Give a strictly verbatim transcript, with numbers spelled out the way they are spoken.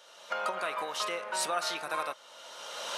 今回こうして素晴らしい方々